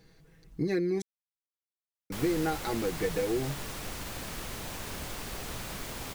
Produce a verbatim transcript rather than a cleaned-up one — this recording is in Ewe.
nye nu vɛ na ame geɖewo.